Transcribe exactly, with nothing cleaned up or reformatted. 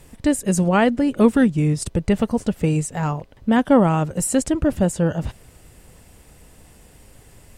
Practice is widely overused but difficult to phase out. Makarov, assistant professor of